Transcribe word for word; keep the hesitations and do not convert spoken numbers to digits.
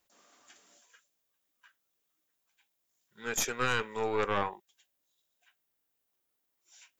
начинаем новый раунд